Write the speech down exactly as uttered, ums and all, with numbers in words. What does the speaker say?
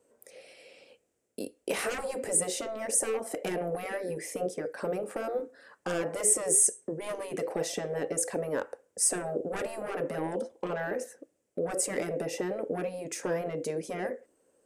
How you position yourself and where you think you're coming from, uh, this is really the question that is coming up. So what do you want to build on Earth? What's your ambition? What are you trying to do here?